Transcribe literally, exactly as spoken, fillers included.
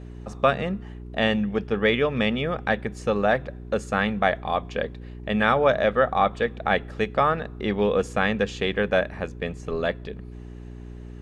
button, and with the radial menu I could select assign by object, and now whatever object I click on, it will assign the shader that has been selected.